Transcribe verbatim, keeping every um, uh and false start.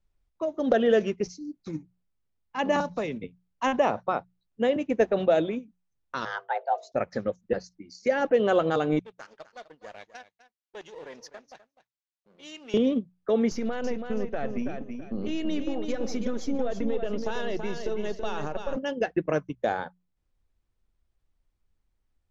Kok kembali lagi ke situ? Ada apa ini? Ada apa? Nah ini kita kembali, apa itu obstruction of justice? Siapa yang ngalang-ngalang itu? Tangkaplah, penjarakan. Baju orange kan? Ini komisi mana itu mana tadi? tadi? Hmm. Ini Bu, yang si Joshua di Medan Saya, di Sungai Bahar, pernah nggak diperhatikan?